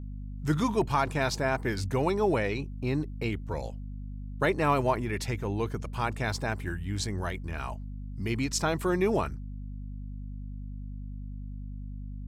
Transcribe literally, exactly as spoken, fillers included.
The Google Podcast app is going away in April. Right now, I want you to take a look at the podcast app you're using right now. Maybe it's time for a new one.